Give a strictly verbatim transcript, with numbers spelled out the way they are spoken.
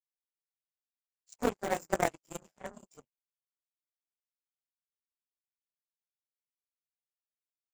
Сколько раз говорить, я не хранитель.